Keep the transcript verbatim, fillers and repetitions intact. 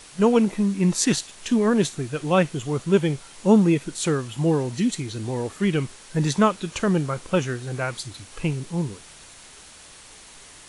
No one can insist too earnestly that life is worth living only if it serves moral duties and moral freedom, and is not determined by pleasures and absence of pain only.